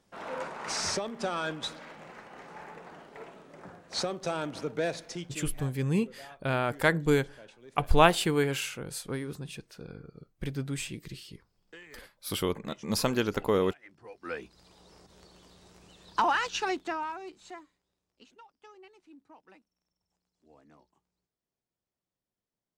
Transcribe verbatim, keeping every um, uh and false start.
Чувством вины как бы оплачиваешь свою, значит, предыдущие грехи. Слушай, вот на, на самом деле такое...